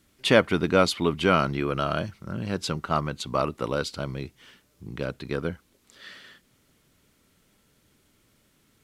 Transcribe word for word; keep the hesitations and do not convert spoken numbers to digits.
chapter of the Gospel of John, you and I. I had some comments about it the last time we got together.